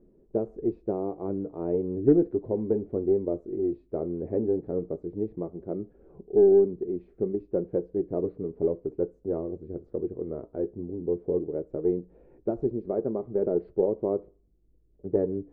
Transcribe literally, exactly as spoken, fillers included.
dass ich da an ein Limit gekommen bin von dem, was ich dann handeln kann und was ich nicht machen kann. Und ich für mich dann festgelegt habe, schon im Verlauf des letzten Jahres, ich hatte es glaube ich auch in einer alten Moonball-Folge bereits erwähnt, dass ich nicht weitermachen werde als Sportwart, denn